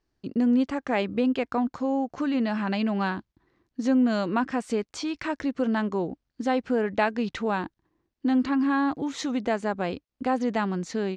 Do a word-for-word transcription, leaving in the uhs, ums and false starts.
नोंनि थाखाय बेंक एकाउन्टखौ खुलिनो हानाय नङा। जोंनो माखासे थि खाख्रिफोर नांगौ जायफोर दा गैथ'आ। नोंथांहा उसुबिदा जाबाय, गाज्रि दामोनसै।